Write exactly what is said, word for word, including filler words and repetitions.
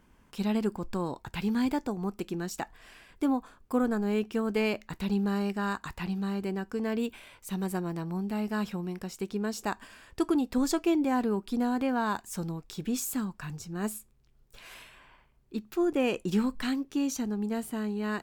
蹴られることを当たり前だと思ってきました。でもコロナの影響で当たり前が当たり前でなくなり、様々な問題が表面化してきました。特に島しょ県である沖縄ではその厳しさを感じます。一方で医療関係者の皆さんや